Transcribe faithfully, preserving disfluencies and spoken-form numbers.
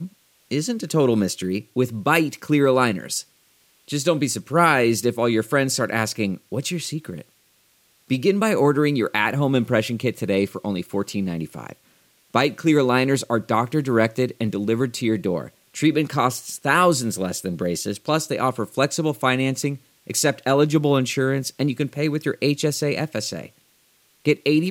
isn't a total mystery with Bite clear aligners. Just don't be surprised if all your friends start asking, what's your secret? Begin by ordering your at-home impression kit today for only fourteen ninety-five. Bite clear aligners are doctor-directed and delivered to your door. Treatment costs thousands less than braces, plus they offer flexible financing, accept eligible insurance, and you can pay with your H S A F S A. Get eighty